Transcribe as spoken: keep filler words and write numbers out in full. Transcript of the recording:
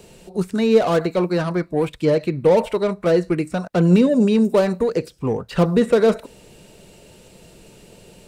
उसने ये आर्टिकल को यहाँ पे पोस्ट किया है कि docs token price prediction, a new meme coin to explore. छब्बीस अगस्त